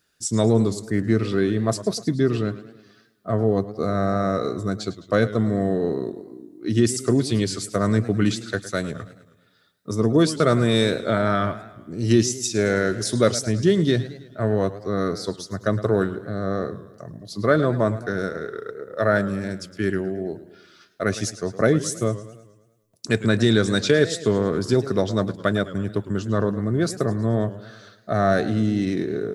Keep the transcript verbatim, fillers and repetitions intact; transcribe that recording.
на лондонской бирже и московской бирже. Вот, значит, поэтому есть скрутинги со стороны публичных акционеров. С другой стороны, есть государственные деньги, вот, собственно, контроль там, у Центрального банка ранее, теперь у российского правительства. Это на деле означает, что сделка должна быть понятна не только международным инвесторам, но и